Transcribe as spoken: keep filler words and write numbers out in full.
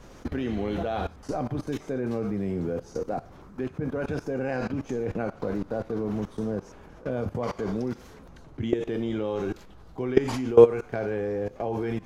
Primul, da. Am pus textele în ordine inversă, da. Deci pentru această readucere în actualitate vă mulțumesc uh, foarte mult prietenilor, colegilor care au venit